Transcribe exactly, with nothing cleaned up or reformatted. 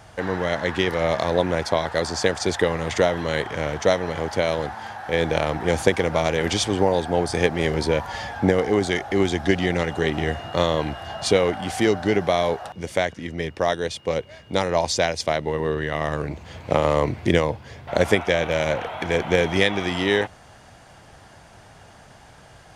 I remember I gave an alumni talk. I was in San Francisco and I was driving my uh, driving to my hotel and and um, you know, thinking about it. It just was one of those moments that hit me. It was a you know, it was a it was a good year, not a great year. Um, so you feel good about the fact that you've made progress, but not at all satisfied by where we are. And um, you know, I think that uh, the, the the end of the year.